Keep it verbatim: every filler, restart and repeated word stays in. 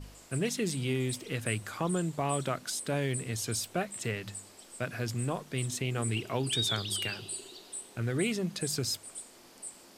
and this is used if a common bile duct stone is suspected but has not been seen on the ultrasound scan. And the reason to sus